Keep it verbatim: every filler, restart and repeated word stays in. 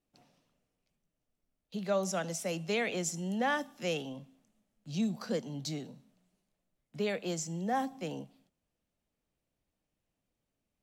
He goes on to say, there is nothing you couldn't do. There is nothing